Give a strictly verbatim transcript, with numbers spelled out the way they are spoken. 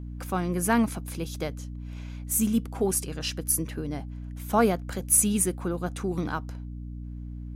vollen Gesang verpflichtet. Sie liebkost ihre Spitzentöne, feuert präzise Koloraturen ab.